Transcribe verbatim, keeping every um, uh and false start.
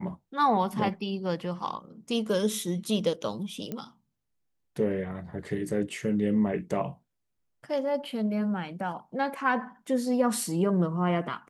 嘛。那我猜那第一个就好了，第一个是实际的东西嘛，对啊，它可以在全联买到。可以在全联买到。那它就是要使用的话要打